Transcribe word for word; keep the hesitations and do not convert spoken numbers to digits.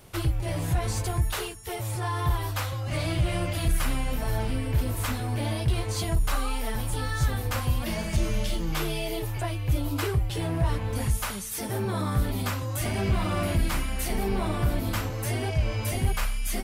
Keep it fresh, don't keep it fly. Then you get smoother, you get smoother. Better get your weight up, get your weight up. If you can get it right, then you can rock this to the morning, to the morning, to the morning.